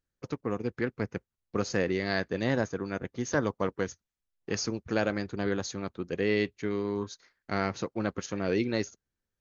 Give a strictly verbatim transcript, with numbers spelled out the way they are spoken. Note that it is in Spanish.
por tu color de piel, pues te procederían a detener, a hacer una requisa, lo cual pues es un, claramente una violación a tus derechos, a so- una persona digna y